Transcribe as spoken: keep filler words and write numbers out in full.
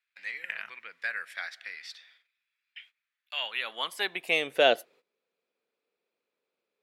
And they are yeah. a little bit better fast-paced. Oh, yeah, once they became fast